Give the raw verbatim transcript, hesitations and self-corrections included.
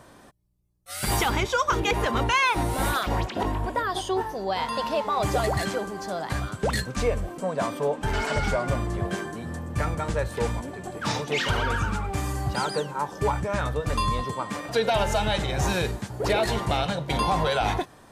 小孩说谎该怎么办？妈，不大舒服哎，你可以帮我叫一台救护车来吗？你不见了，跟我讲说他在学校弄丢，你刚刚在说谎对不对？同学想要那支笔，想要跟他换，跟他讲说那里面就换回来。最大的伤害点是家去把那个笔换回来。